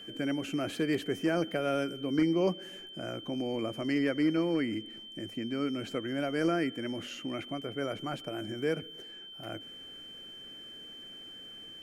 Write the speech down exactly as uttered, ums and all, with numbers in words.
Tenemos una serie especial cada domingo, uh, como la familia vino y encendió nuestra primera vela y tenemos unas cuantas velas más para encender. Uh,